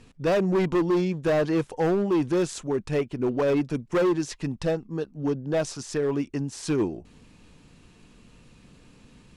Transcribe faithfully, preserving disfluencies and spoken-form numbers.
Then we believe that if only this were taken away, the greatest contentment would necessarily ensue.